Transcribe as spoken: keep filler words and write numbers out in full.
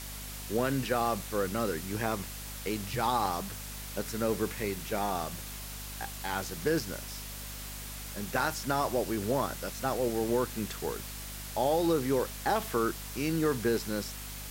one job for another. You have a job that's an overpaid job as a business. And that's not what we want. That's not what we're working towards. All of your effort in your business